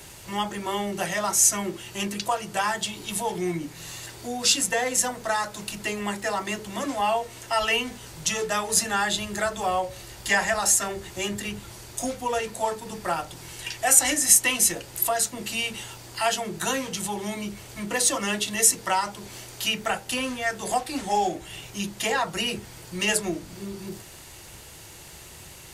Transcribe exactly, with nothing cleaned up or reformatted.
não abre mão da relação entre qualidade e volume. O X dez é um prato que tem um martelamento manual, além de, da usinagem gradual, que é a relação entre cúpula e corpo do prato. Essa resistência faz com que haja um ganho de volume impressionante nesse prato, que para quem é do rock and roll e quer abrir mesmo